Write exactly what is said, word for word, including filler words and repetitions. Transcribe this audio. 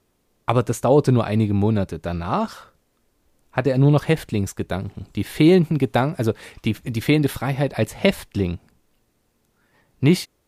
Aber das dauerte nur einige Monate. Danach hatte er nur noch Häftlingsgedanken. Die fehlenden Gedanken, also die, die fehlende Freiheit als Häftling. Nicht